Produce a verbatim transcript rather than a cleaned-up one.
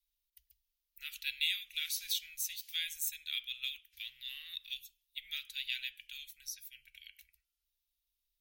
Nach der neoklassischen Sichtweise sind aber laut Barnard auch immaterielle Bedürfnisse von Bedeutung.